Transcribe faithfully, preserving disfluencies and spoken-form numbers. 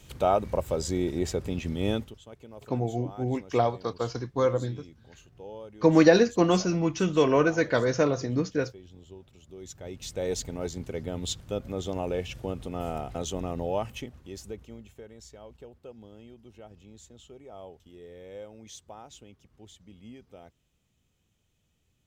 para fazer ese atendimiento. Como Google Cloud o todo ese tipo de herramientas. Como ya les conoces muchos dolores de cabeza a las industrias. Nos outros dois C A I X T E S que nós entregamos tanto na Zona Leste quanto na, na Zona Norte. E esse daqui é um diferencial que é o tamanho do jardim sensorial, que é um espaço em que possibilita